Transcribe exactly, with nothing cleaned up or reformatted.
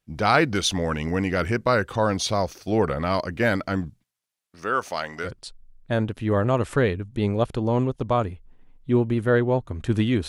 died this morning when he got hit by a car in South Florida. Now, again, I'm verifying this. And if you are not afraid of being left alone with the body, you will be very welcome to the use